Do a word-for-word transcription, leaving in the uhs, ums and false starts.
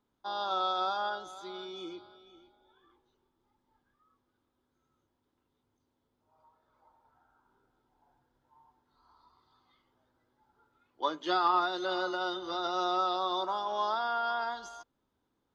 آسي وجعل لها رواسي